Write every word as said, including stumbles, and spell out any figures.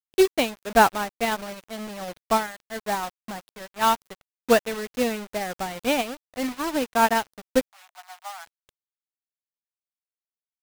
Two things about my family in the old barn aroused my curiosity: what they were doing there by day, and how they got out so quickly when they lost.